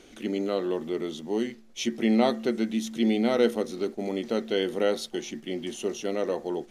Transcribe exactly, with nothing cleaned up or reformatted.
criminalilor de război și prin acte de discriminare față de comunitatea evrească și prin distorsionarea